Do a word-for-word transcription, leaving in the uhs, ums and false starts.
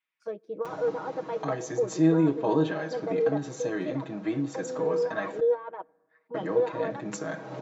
I sincerely apologize for the unnecessary inconveniences caused, and I thank you for your care and concern.